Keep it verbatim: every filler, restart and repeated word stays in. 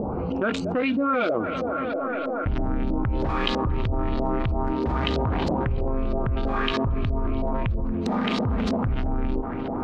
Just stay there.